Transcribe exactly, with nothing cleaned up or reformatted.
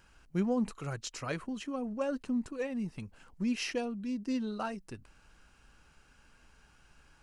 We won't grudge trifles. You are welcome to anything. We shall be delighted.